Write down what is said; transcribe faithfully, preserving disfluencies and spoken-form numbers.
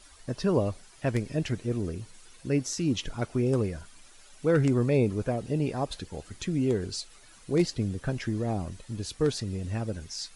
Attila, having entered Italy, laid siege to Aquileia, where he remained without any obstacle for two years, wasting the country round and dispersing the inhabitants.